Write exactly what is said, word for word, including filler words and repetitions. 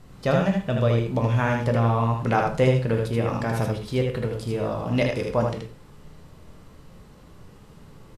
chẳng đấy là bởi bằng hai cho đó đào tê cái đồ chia ông ca sao chiết cái đồ chia nẹt về phân